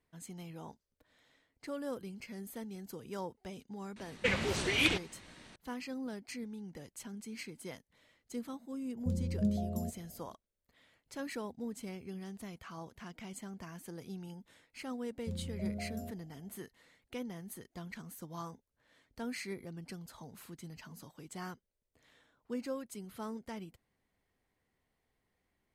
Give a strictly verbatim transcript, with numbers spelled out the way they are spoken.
详细内容。周六凌晨三点左右，北墨尔本 Street 发生了致命的枪击事件，警方呼吁目击者提供线索。枪手目前仍然在逃，他开枪打死了一名尚未被确认身份的男子，该男子当场死亡。当时人们正从附近的场所回家。维州警方代理